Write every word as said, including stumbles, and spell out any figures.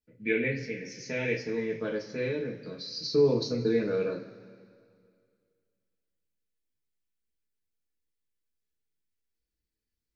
violencia innecesaria, según mi parecer, entonces estuvo bastante bien, la verdad.